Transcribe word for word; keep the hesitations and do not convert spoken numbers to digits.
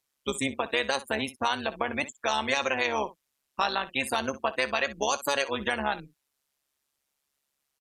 ਤੁਸੀਂ ਪਤੇ ਦਾ ਸਹੀ ਸਥਾਨ ਲੱਭਣ ਵਿੱਚ ਕਾਮਯਾਬ ਰਹੇ ਹੋ। ਹਾਲਾਂਕਿ ਸਾਨੂੰ ਪਤੇ ਬਾਰੇ ਬਹੁਤ ਸਾਰੇ ਉਲਝਣ ਹਨ।